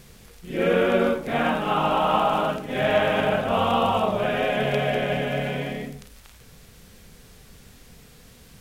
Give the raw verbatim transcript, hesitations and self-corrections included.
You cannot get away.